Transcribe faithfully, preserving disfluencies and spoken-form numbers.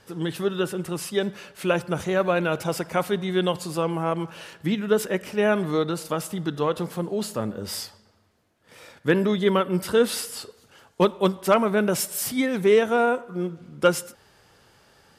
Mich würde das interessieren, vielleicht nachher bei einer Tasse Kaffee, die wir noch zusammen haben, wie du das erklären würdest, was die Bedeutung von Ostern ist. Wenn du jemanden triffst und, und sag mal, wenn das Ziel wäre, dass